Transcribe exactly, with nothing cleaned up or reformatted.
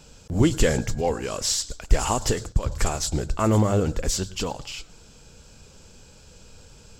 Weekend Warriors, der Hardtech-Podcast mit Anomal und Acid George.